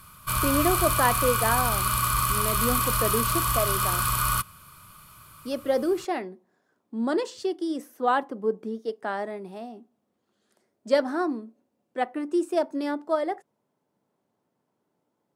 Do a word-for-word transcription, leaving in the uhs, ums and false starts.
पेड़ों को काटेगा, नदियों को प्रदूषित करेगा। ये प्रदूषण मनुष्य की स्वार्थ बुद्धि के कारण है। जब हम प्रकृति से अपने आप को अलग